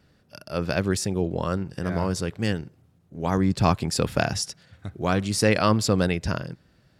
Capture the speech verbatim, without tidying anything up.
of every single one. And yeah. I'm always like, man, why were you talking so fast? Why did you say um so many times?